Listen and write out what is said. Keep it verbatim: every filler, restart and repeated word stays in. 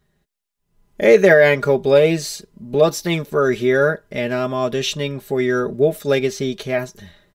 Hey there, Anko Blaze. Bloodstained Fur here, and I'm auditioning for your Wolf Legacy cast.